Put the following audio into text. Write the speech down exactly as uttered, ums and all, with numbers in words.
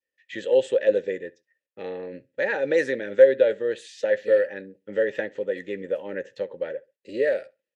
she's also elevated. Um, but yeah, amazing, man. Very diverse cipher, yeah. and I'm very thankful that you gave me the honor to talk about it. Yeah.